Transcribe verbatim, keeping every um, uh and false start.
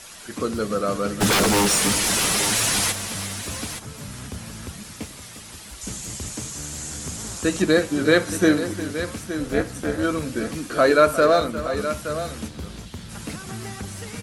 Piko'yla beraber bir olsun. Peki rap, rap, sev, rap, sev, rap seviyorum diye. Kayra sever mi? Kayra sever mi?